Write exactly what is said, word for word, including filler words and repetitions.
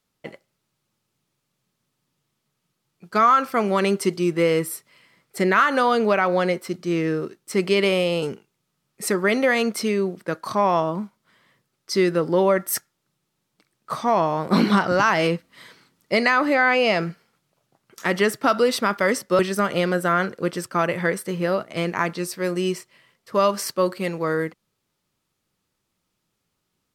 gone from wanting to do this to not knowing what I wanted to do, to getting, surrendering to the call, to the Lord's call on my life. And now here I am. I just published my first book, which is on Amazon, which is called It Hurts to Heal. And I just released twelve spoken word